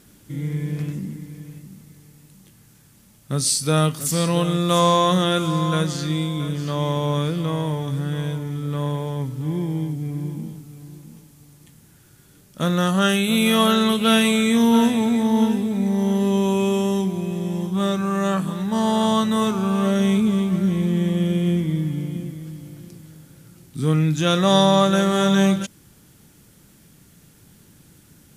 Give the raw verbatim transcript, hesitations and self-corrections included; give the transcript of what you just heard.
استغفر الله الذي لا اله الا هو الحي القيوم الرحمن الرحيم ذو الجلال والإكرام.